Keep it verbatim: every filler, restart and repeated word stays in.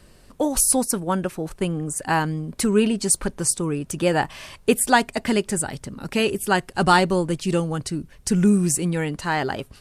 all sorts of wonderful things um, to really just put the story together. It's like a collector's item, okay? It's like a Bible that you don't want to, to lose in your entire life.